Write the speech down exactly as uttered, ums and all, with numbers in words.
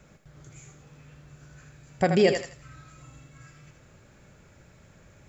побед